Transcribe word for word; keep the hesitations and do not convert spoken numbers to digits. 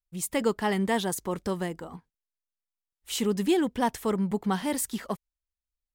osobistego kalendarza sportowego. Wśród wielu platform bukmacherskich